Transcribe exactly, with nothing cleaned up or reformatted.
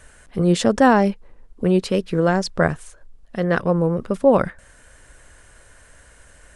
and you shall die when you take your last breath, and not one moment before.